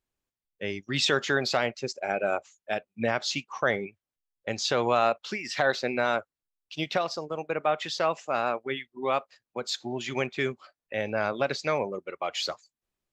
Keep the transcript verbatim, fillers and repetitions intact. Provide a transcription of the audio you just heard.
a researcher and scientist at uh, at Navseq Crane. And so uh, please, Harrison, uh, can you tell us a little bit about yourself, uh, where you grew up, what schools you went to, and uh, let us know a little bit about yourself.